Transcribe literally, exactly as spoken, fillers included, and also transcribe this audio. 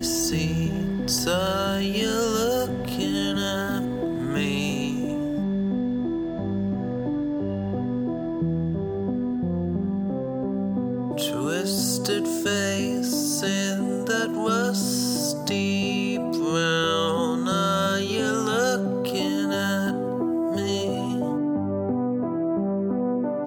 See, saw you looking at me. Twisted face in that rusty brown. Are you looking at me?